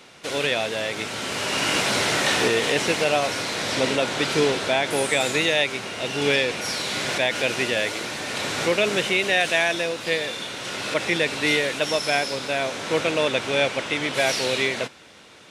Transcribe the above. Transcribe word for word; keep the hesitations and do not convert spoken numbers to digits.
और आ जाएगी। तो इस तरह मतलब पिछू पैक होके आती जाएगी, अगूए पैक करती जाएगी। टोटल मशीन है टायल है, उत्थे पट्टी लगती है, डब्बा पैक होता है, टोटल वो लगे हुआ, पट्टी भी पैक हो रही है।